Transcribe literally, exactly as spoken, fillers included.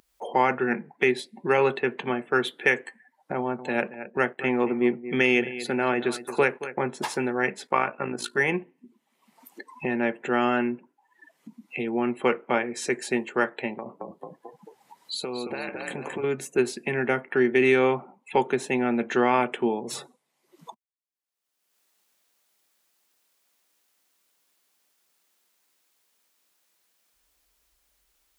quadrant based relative to my first pick. I want that rectangle to be made. So now I just click once it's in the right spot on the screen, and I've drawn a one foot by six inch rectangle. So that concludes this introductory video focusing on the draw tools.